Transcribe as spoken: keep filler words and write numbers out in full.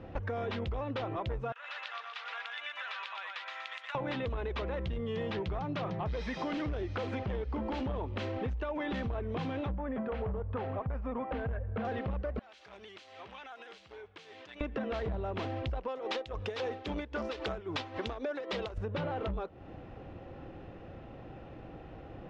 Ka Uganda, apeza Mister Williman connecting in Uganda, apezi kunyuna ikozike kukumo. Mister Williman mama ngabuni tomoroto, apezi rukere, alibata takani, kamwana nefe, tingitanga yalama, sapalo geto kere, tumito sekalu, mamele tela sibela ramak.